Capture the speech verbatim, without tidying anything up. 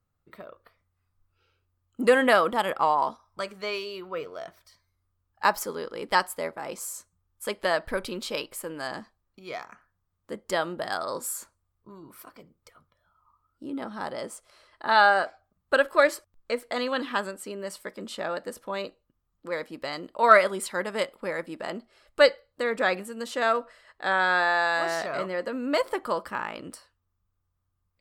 Coke. No, no, no, not at all. Like, they weightlift. Absolutely. That's their vice. It's like the protein shakes and the... Yeah. The dumbbells. Ooh, fucking dumbbell. You know how it is. Uh, but of course, if anyone hasn't seen this freaking show at this point, where have you been? Or at least heard of it, where have you been? But there are dragons in the show. Uh, what show? And they're the mythical kind.